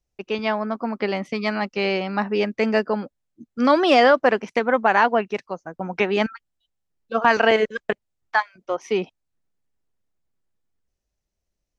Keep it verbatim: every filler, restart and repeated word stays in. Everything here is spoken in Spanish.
Pequeña uno como que le enseñan a que más bien tenga como, no miedo, pero que esté preparada a cualquier cosa, como que viendo los alrededores tanto, sí.